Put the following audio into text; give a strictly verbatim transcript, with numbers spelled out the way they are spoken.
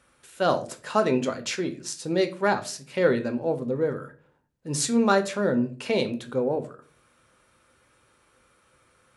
fell to cutting dry trees to make rafts to carry them over the river, and soon my turn came to go over.